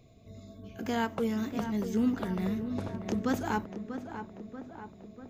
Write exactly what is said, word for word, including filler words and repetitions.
अगर आपको यहाँ इसमें जूम करना है तो बस आप बस आप बस आप बस